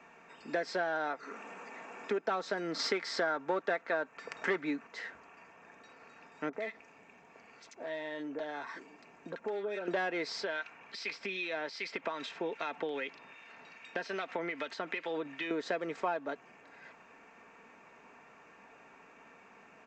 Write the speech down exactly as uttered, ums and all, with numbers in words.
That's a two thousand six uh, Bowtech uh, Tribute. Okay, and uh, the pull weight on that is uh, sixty, uh, sixty pounds full uh, pull weight. That's enough for me, but some people would do seventy-five, but